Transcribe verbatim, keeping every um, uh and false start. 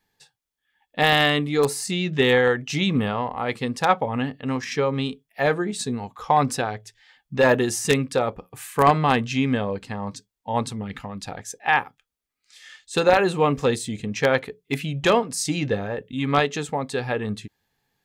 and you'll see there Gmail. I can tap on it and it'll show me every single contact that is synced up from my Gmail account onto my Contacts app. So that is one place you can check. If you don't see that, you might just want to head into